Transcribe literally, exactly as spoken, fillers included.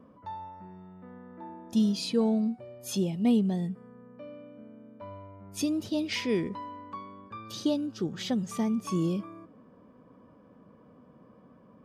弟兄姐妹们，今天是天主圣三节。